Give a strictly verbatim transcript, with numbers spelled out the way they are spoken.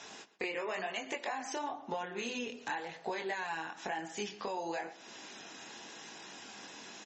Pero bueno, en este caso volví a la escuela Francisco Ugarte.